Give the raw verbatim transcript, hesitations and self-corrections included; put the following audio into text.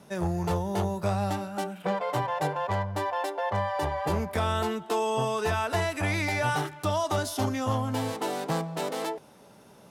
Un hogar, un canto de alegría, todo es unión.